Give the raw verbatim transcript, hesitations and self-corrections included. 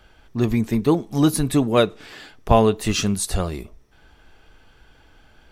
living thing. Don't listen to what politicians tell you.